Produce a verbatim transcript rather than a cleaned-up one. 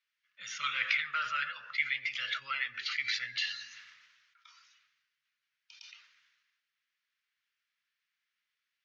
Es soll erkennbar sein, ob die Ventilatoren in Betrieb sind.